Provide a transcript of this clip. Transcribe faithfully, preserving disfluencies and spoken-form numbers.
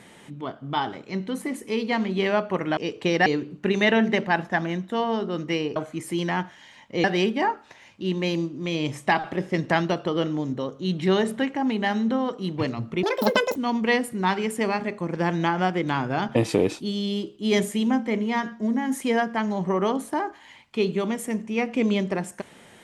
Bu- Vale, entonces ella me lleva por la, eh, que era eh, primero el departamento donde la oficina eh, de ella y me, me está presentando a todo el mundo. Y yo estoy caminando y bueno, primero que son tantos nombres, nadie se va a recordar nada de nada. Eso es. Y, y encima tenían una ansiedad tan horrorosa que yo me sentía que mientras